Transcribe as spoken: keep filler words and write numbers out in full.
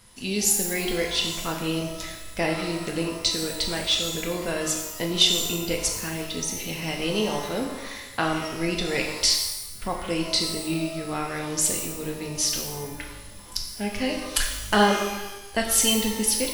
Use the redirection plugin, gave you the link to it to make sure that all those initial index pages, if you had any of them, um, redirect properly to the new U R Ls that you would have installed. Okay, um, that's the end of this video.